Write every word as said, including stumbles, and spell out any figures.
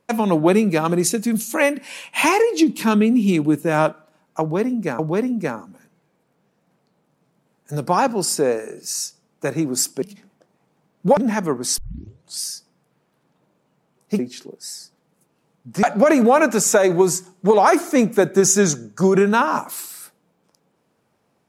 on a wedding garment. He said to him, friend, how did you come in here without a wedding garment? A wedding garment? And the Bible says that he was speaking. He didn't have a response. He was speechless. But what he wanted to say was, well, I think that this is good enough.